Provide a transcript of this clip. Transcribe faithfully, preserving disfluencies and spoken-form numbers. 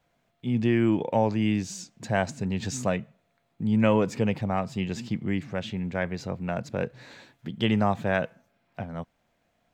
you do all these tests and you just like, you know it's going to come out, so you just keep refreshing and drive yourself nuts. But getting off at, I don't know,